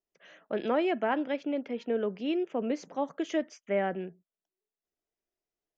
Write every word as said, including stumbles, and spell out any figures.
und neue bahnbrechende Technologien vor Missbrauch geschützt werden.